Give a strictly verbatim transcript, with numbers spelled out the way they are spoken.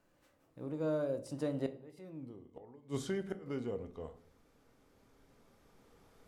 우리가 진짜 이제 외신도 언론도 수입해야 되지 않을까?